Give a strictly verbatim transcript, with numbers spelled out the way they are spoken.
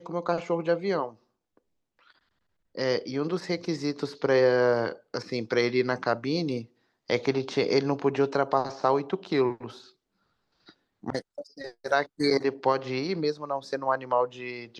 com o meu cachorro de avião. É, e um dos requisitos para assim, para ele ir na cabine é que ele, tinha, ele não podia ultrapassar oito quilos. Mas será que ele pode ir, mesmo não sendo um animal de, de